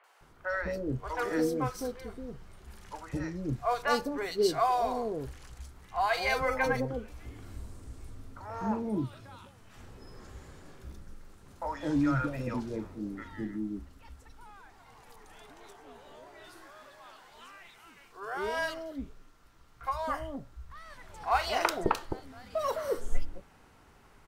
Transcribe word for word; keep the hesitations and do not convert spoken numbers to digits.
Alright, oh, what are we supposed to do? do? Over here. Oh, that oh, bridge. bridge. Oh. Oh, yeah, oh, we're gonna... Come on. Oh, you, oh, you gotta, gotta be okay. Run! Car! Oh, yeah!